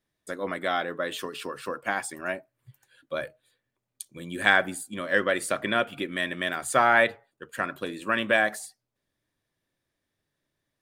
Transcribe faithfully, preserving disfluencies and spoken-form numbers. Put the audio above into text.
It's like, oh my God, everybody's short, short, short passing, right? But when you have these, you know, everybody's sucking up, you get man to man outside. They're trying to play these running backs.